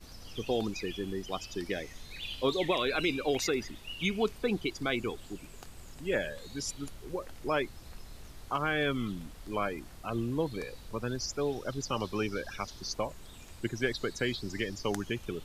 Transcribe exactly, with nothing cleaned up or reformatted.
performances in these last two games. Or, well, I mean, all season. You would think it's made up, wouldn't you? Yeah, this, this what like I am like I love it, but then it's still every time I believe it, it has to stop because the expectations are getting so ridiculous.